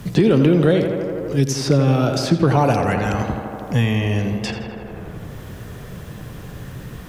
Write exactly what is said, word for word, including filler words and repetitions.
Dude, I'm doing great. It's uh, super hot out right now, and